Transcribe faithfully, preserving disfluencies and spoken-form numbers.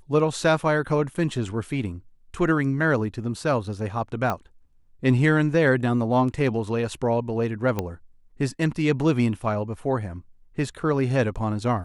Little sapphire-colored finches were feeding, twittering merrily to themselves as they hopped about. And here and there down the long tables lay a sprawled belated reveler, his empty oblivion file before him, his curly head upon his arm.